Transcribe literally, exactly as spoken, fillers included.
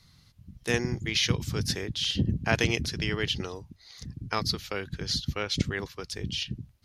Then reshot footage, adding it to the original, out-of-focus first reel footage.